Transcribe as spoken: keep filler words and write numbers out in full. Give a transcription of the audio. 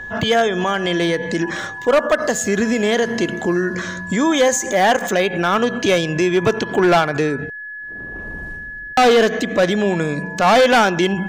பாட்டியா விமான நிலையத்தில் புறப்பட்ட சிறிது நேரத்திற்குள் யூஎஸ் ஏர் ஃப்ளைட் நானூற்றி ஐந்து விபத்துக்குள்ளானது. இரண்டாயிரத்தி பதிமூணு தாய்லாந்தின்